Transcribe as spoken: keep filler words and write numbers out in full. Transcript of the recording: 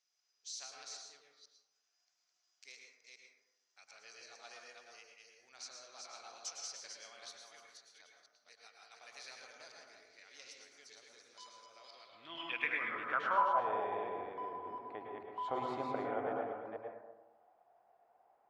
sabes que eh, a través de la pared de una sala de a la otra se permeaban las secciones. O sea, la, la pared era permeable, que, que había instrucciones a veces de una sala de la otra. No, ya te digo, en mi caso, eh, que soy siempre